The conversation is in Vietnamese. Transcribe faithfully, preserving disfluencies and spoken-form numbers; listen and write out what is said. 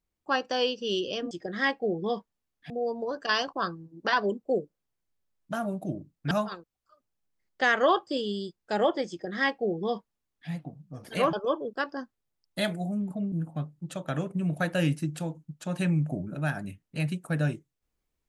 Khoai tây thì em chỉ cần hai củ thôi. Mua mỗi cái khoảng ba bốn củ. Ba bốn củ được không? Khoảng cà rốt thì cà rốt thì chỉ cần hai củ thôi. Hai củ. Ờ, Cà em rốt cà rốt thì cắt ra. em cũng không không cho cà rốt, nhưng mà khoai tây thì cho cho thêm củ nữa vào nhỉ, em thích khoai tây.